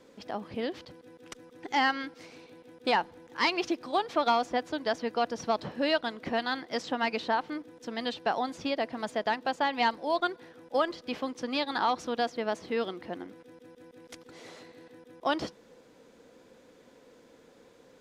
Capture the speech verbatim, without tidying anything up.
vielleicht auch hilft. Ähm, ja, eigentlich die Grundvoraussetzung, dass wir Gottes Wort hören können, ist schon mal geschaffen. Zumindest bei uns hier, da können wir sehr dankbar sein. Wir haben Ohren und die funktionieren auch so, dass wir was hören können. Und